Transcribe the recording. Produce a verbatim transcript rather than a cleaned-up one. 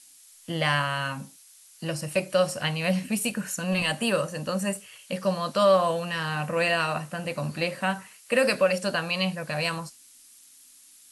la, los efectos a nivel físico son negativos. Entonces es como todo una rueda bastante compleja. Creo que por esto también es lo que habíamos